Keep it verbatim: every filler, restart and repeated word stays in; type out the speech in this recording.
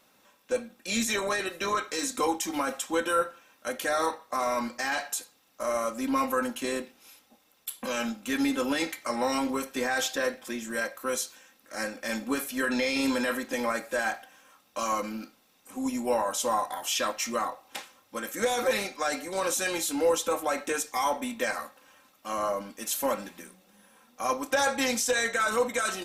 The easier way to do it is go to my Twitter account um, at uh, the Mount Vernon Kid, and give me the link along with the hashtag Please React Chris, and and with your name and everything like that, um, who you are, so I'll, I'll shout you out. But if you have any, like, you want to send me some more stuff like this, I'll be down. Um, it's fun to do. Uh, with that being said, guys, hope you guys enjoyed.